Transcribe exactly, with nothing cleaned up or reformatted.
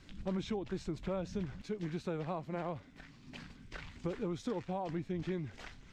I'm a short distance person. It took me just over half an hour, but there was still a part of me thinking,